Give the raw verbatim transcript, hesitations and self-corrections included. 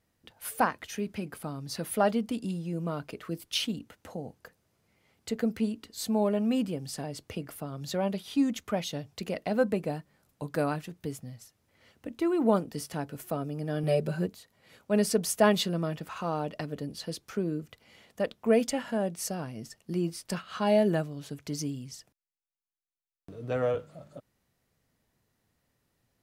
Factory pig farms have flooded the E U market with cheap pork. To compete, small and medium-sized pig farms are under huge pressure to get ever bigger or go out of business. But do we want this type of farming in our neighbourhoods, when a substantial amount of hard evidence has proved that greater herd size leads to higher levels of disease? There are